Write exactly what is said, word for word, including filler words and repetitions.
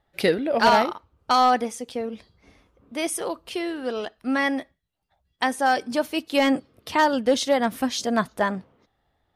Kul att ha dig. Ja, det är så kul. Det är så kul. Men alltså, jag fick ju en kalldusch redan första natten.